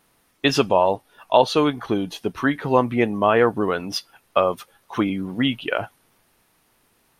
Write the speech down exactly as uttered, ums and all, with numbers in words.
Izabal also includes the pre-Columbian Maya ruins of Quirigua.